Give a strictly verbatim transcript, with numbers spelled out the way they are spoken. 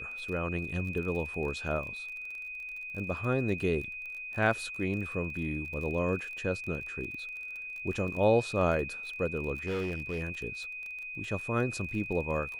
surrounding M. de Villefort's house, and behind the gate, half screened from view by the large chestnut trees, which on all sides spread their luxuriant branches, we shall find some people of our